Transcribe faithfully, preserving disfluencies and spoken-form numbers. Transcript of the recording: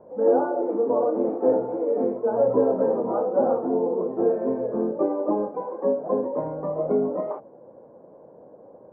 Με άλλη μόνη σε σπίρικα και δεν μας ακούσε.